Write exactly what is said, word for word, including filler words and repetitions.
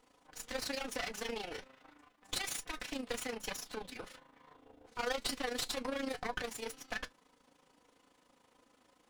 stresujące egzaminy. Czysta kwintesencja studiów. Ale czy ten szczególny okres jest tak